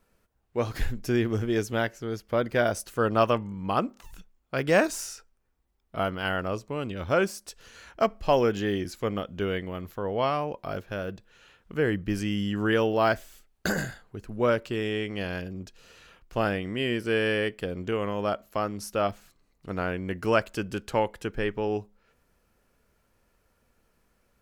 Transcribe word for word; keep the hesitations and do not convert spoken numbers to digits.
Welcome to the Oblivious Maximus podcast for another month, I guess. I'm Aaron Osborne, your host. Apologies for not doing one for a while. I've had a very busy real life with working and playing music and doing all that fun stuff, and I neglected to talk to people.